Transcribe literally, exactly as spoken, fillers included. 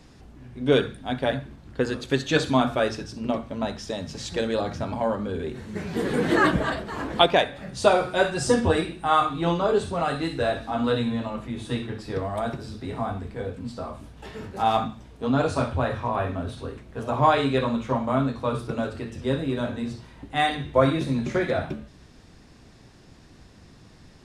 Good, okay. Because if it's just my face, it's not going to make sense. It's going to be like some horror movie. Okay, so uh, simply, um, you'll notice when I did that, I'm letting you in on a few secrets here, all right? This is behind the curtain stuff. Um, you'll notice I play high mostly, because the higher you get on the trombone, the closer the notes get together. You don't need, and by using the trigger,